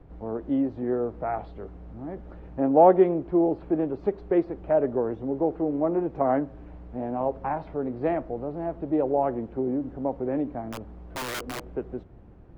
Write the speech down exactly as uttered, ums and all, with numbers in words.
or easier, faster. Right? And logging tools fit into six basic categories, and we'll go through them one at a time, and I'll ask for an example. It doesn't have to be a logging tool. You can come up with any kind of tool that might fit this